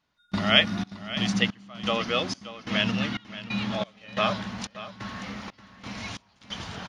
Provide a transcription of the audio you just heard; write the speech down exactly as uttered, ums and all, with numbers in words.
All right. All right. Please take your five dollar bills randomly, randomly off the top. Top.